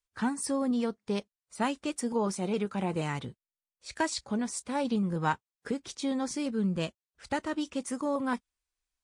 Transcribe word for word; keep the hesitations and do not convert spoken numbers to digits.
乾燥によって再結合されるからである。しかしこのスタイリングは空気中の水分で再び結合が